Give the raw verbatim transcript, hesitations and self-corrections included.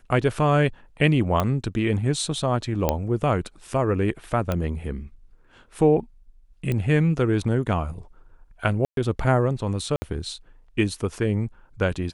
I defy anyone to be in his society long without thoroughly fathoming him. For in him there is no guile, and what is apparent on the surface is the thing that is